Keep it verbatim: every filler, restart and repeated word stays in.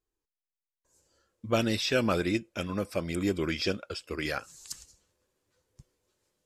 Va néixer a Madrid en una família d'origen asturià.